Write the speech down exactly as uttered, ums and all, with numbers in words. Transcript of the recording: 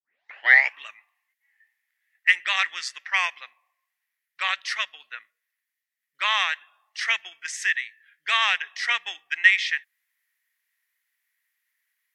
problem. And God was the problem. God troubled them. God troubled the city. God troubled the nation.